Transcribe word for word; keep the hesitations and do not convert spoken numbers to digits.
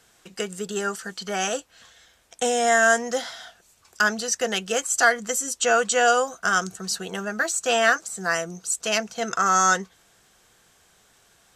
a good video for today. And I'm just going to get started. This is JoJo um, from Sweet November Stamps, and I stamped him on